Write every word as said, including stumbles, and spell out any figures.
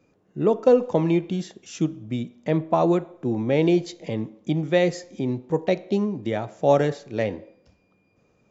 Local communities should be empowered to manage and invest in protecting their forest land.